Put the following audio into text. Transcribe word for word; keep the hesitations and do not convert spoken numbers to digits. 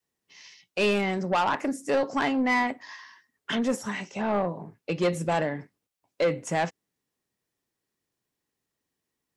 And while I can still claim that, I'm just like, yo, it gets better. It definitely